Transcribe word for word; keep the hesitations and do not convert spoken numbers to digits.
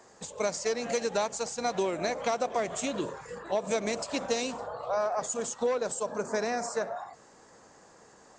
para serem candidatos a senador, né? Cada partido, obviamente, que tem a, a sua escolha, a sua preferência.